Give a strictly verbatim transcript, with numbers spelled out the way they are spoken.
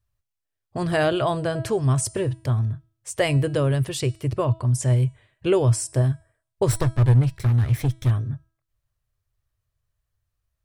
Hon höll om den tomma sprutan, stängde dörren försiktigt bakom sig, låste och stoppade nycklarna i fickan.